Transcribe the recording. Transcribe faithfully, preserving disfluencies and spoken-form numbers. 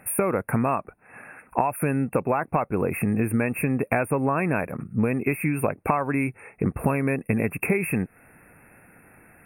soda come up. Often, the black population is mentioned as a line item when issues like poverty, employment, and education